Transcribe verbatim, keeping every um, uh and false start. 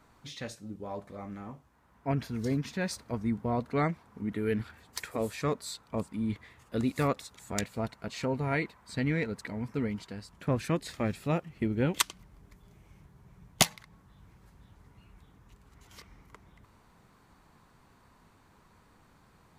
Test of the Wild Glam now. On to the range test of the Wild Glam. We'll be doing twelve shots of the Elite Darts fired flat at shoulder height. So anyway, let's go on with the range test. twelve shots fired flat, here we go.